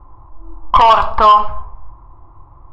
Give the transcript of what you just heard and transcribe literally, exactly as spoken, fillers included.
corto